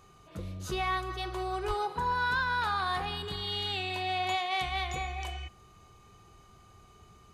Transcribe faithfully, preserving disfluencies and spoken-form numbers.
相见不如怀念。